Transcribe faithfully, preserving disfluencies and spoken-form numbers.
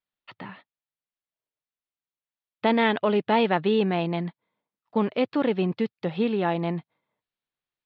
Tänään oli päivä viimeinen, kun eturivin tyttö Hiljainen